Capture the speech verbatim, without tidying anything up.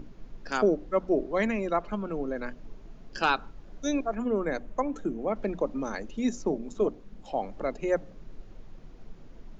ถูกระบุไว้ในรัฐธรรมนูญเลยนะครับซึ่งรัฐธรรมนูญเนี่ยต้องถือว่าเป็นกฎหมายที่สูงสุดของประเทศ